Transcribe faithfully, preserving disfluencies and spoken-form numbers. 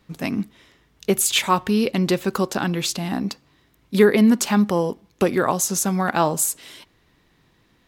something. It's choppy and difficult to understand. You're in the temple, but you're also somewhere else.